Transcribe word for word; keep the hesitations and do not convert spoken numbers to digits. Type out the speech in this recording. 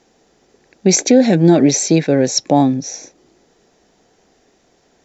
we still have not received a response